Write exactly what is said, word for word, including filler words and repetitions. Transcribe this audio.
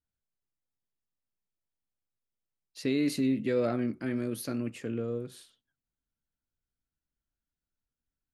Sí, sí, yo a mí, a mí me gustan mucho los...